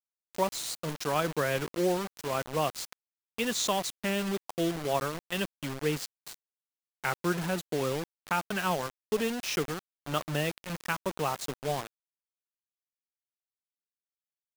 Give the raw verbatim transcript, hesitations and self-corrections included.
crusts of dry bread or dried rusk, in a saucepan with cold water and a few raisins. After it has boiled half an hour, put in sugar, nutmeg, and half a glass of wine.